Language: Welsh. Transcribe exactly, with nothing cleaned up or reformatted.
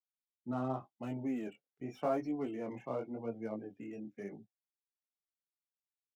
Na, mae'n wir, bydd rhaid i William rhoi'r newyddion i dyn fyw.